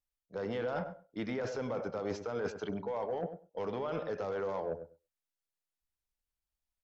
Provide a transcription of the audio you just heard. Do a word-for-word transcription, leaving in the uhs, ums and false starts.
Gainera, hiria zenbat eta biztanle trinkoago, orduan eta beroago.